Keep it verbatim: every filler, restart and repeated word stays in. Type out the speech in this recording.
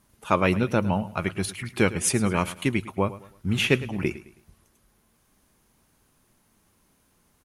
travaille notamment avec le sculpteur et scénographe québécois Michel Goulet.